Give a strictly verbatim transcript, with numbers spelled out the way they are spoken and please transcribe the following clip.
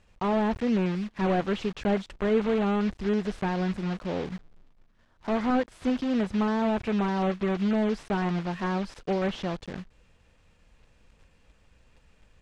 All afternoon, however, she trudged bravely on through the silence and the cold, her heart sinking as mile after mile revealed no sign of a house or a shelter.